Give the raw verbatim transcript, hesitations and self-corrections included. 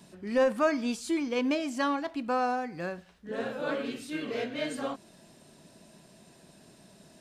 Le volis sur les maisons, la pibole. Le volis sur les maisons.